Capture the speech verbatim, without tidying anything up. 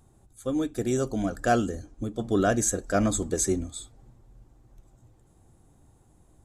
Fue muy querido como alcalde, muy popular y cercano a sus vecinos.